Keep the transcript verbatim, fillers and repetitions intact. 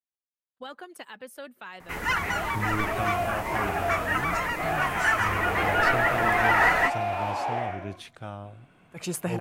Welcome to episode five of Takže jste